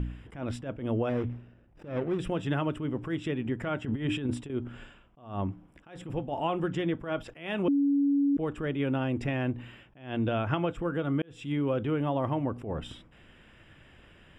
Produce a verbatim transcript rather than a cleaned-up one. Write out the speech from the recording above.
kind of stepping away. So we just want you to know how much we've appreciated your contributions to um, high school football on Virginia Preps and with Sports Radio nine ten, and uh, how much we're going to miss you uh, doing all our homework for us.